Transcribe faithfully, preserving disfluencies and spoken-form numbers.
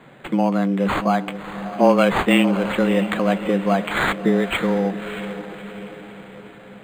more than just like all those things. It's really a collective, like spiritual